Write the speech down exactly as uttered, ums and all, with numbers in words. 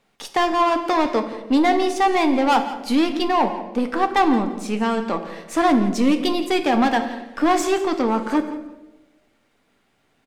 北側とあと南斜面では樹液の出方も違うと。さらに樹液についてはまだ詳しいこと分かって